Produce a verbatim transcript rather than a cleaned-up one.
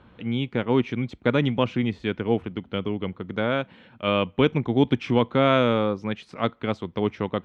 Они, короче, ну, типа, когда они в машине сидят и рофлят друг над другом, когда э, Бэтмен какого-то чувака, значит, а как раз вот того чувака,